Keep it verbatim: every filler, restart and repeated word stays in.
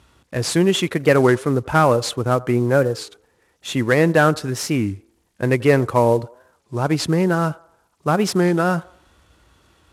As soon as she could get away from the palace without being noticed, she ran down to the sea and again called, Labismena, Labismena.